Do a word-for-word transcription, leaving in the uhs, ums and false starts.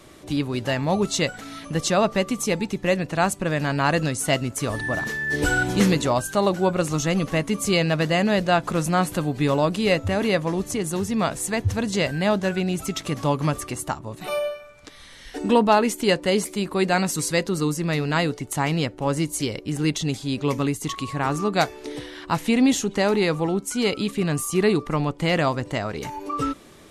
I da je moguće da će ova peticija biti predmet rasprave na narednoj sednici odbora. Između ostalog, u obrazloženju peticije navedeno je da kroz nastavu biologije teorija evolucije zauzima sve tvrđe neodarvinističke dogmatske stavove. Globalisti i ateisti koji danas u svetu zauzimaju najuticajnije pozicije iz ličnih i globalističkih razloga, afirmišu teorije evolucije i finansiraju promotere ove teorije.